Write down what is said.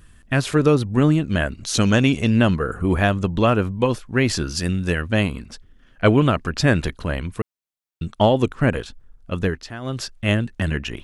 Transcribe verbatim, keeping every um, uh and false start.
As for those brilliant men, so many in number, who have the blood of both races in their veins, I will not pretend to claim for all the credit of their talents and energy.